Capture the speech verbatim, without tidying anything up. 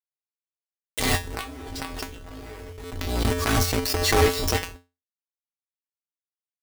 in classroom situations.